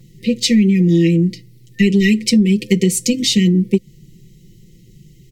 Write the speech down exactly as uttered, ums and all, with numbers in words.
Picture in your mind, I'd like to make a distinction between